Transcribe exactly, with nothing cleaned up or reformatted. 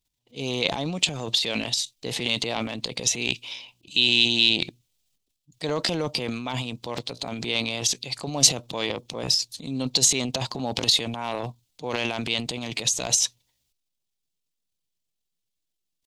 Eh, hay muchas opciones, definitivamente que sí. Y creo que lo que más importa también es, es como ese apoyo, pues, y no te sientas como presionado por el ambiente en el que estás.